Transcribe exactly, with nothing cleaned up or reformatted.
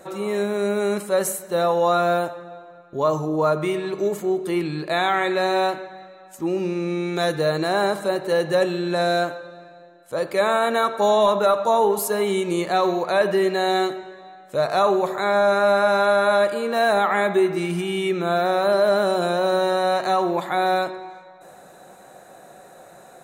فاستوى وهو بالأفق الأعلى ثم دنا فتدلى فكان قاب قوسين أو أدنى فأوحى إلى عبده ما أوحى